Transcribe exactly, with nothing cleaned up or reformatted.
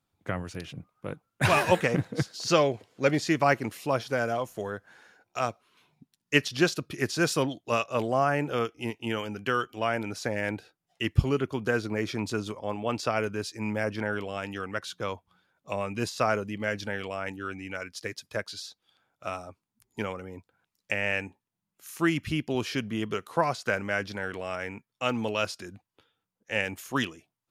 conversation. But well, okay. So let me see if I can flush that out for you. Uh, it's just a it's just a a line, uh, you know, in the dirt, line in the sand. A political designation says on one side of this imaginary line you're in Mexico. On this side of the imaginary line you're in the United States of Texas. Uh, you know what I mean? And free people should be able to cross that imaginary line unmolested and freely.